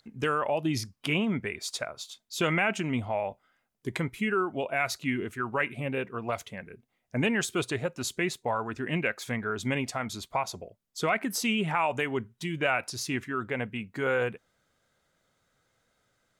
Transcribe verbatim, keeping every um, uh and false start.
there are all these game-based tests. So imagine, Michal, the computer will ask you if you're right-handed or left-handed. And then you're supposed to hit the space bar with your index finger as many times as possible. So I could see how they would do that to see if you're going to be good.